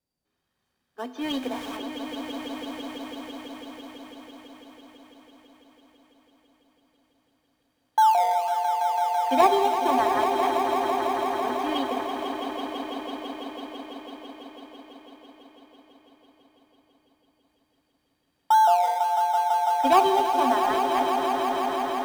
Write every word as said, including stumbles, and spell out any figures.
ご注意ください。下り列車が参ります。ご注意ください。下り列車が参ります。